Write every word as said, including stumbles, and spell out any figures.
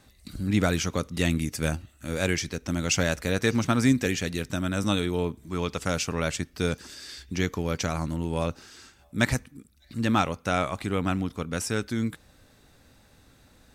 riválisokat gyengítve erősítette meg a saját keretét. Most már az Inter is egyértelműen, ez nagyon jól volt a felsorolás itt Dzsékóval, Çalhanoğluval. Meg hát ugye Marotta, akiről már múltkor beszéltünk,